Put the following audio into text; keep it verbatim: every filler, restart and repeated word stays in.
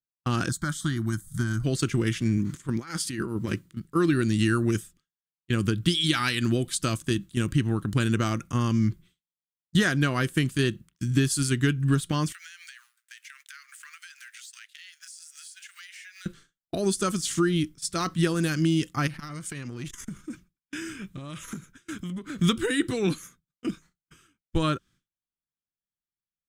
uh, especially with the whole situation from last year or like earlier in the year with, you know, the D E I and woke stuff that, you know, people were complaining about. Um, yeah, no, I think that this is a good response from them. They they jumped out in front of it and they're just like, hey, this is the situation. All the stuff is free. Stop yelling at me. I have a family. uh, the people. But